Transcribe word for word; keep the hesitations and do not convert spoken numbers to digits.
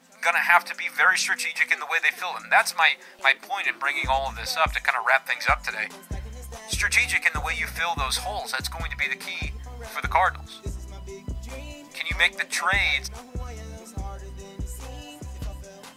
going to have to be very strategic in the way they fill them. That's my, my point in bringing all of this up to kind of wrap things up today. Strategic in the way you fill those holes. That's going to be the key for the Cardinals. Can you make the trades